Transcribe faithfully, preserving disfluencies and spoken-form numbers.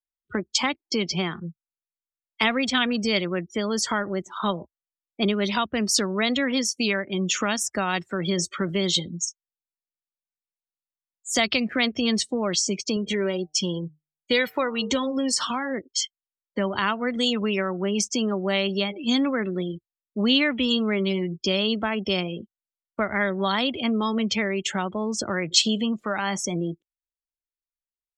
protected him. Every time he did, it would fill his heart with hope, and it would help him surrender his fear and trust God for his provisions. Second Corinthians four, sixteen through eighteen. Therefore, we don't lose heart. Though outwardly we are wasting away, yet inwardly we are being renewed day by day. For our light and momentary troubles are achieving for us an